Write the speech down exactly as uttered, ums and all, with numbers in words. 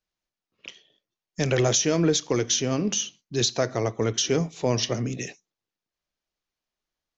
En relació amb les col·leccions, destaca la col·lecció Fons Ramírez.